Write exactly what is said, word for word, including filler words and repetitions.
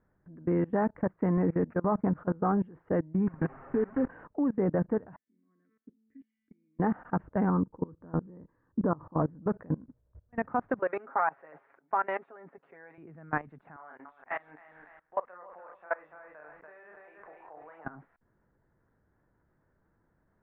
دبیجه کسین جواکن خزان جسدی بسد و زیده تر نه هفته آن کوتاه داخواز بکن. In a cost of living crisis, financial insecurity is a major challenge, and what the report shows is the third of people calling us